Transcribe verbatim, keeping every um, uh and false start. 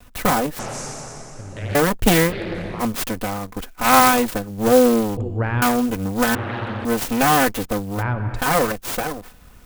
Thrice, there appeared a monster dog with eyes that rolled round and round, and was large as the round tower itself.